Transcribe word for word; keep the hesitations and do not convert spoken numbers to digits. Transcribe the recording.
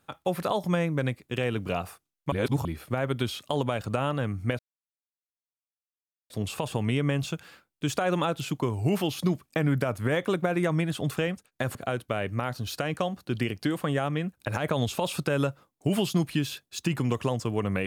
over het algemeen ben ik redelijk braaf. Maar heel lief. Wij hebben het dus allebei gedaan en met ons vast wel meer mensen. Dus tijd om uit te zoeken hoeveel snoep er nu daadwerkelijk bij de Jamin is ontvreemd. En voer ik uit bij Maarten Steinkamp, de directeur van Jamin. En hij kan ons vast vertellen hoeveel snoepjes stiekem door klanten worden meegenomen.